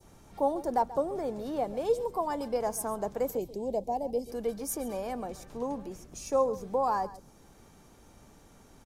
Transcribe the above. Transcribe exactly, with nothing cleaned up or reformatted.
Por conta da pandemia, mesmo com a liberação da Prefeitura para abertura de cinemas, clubes, shows, boates,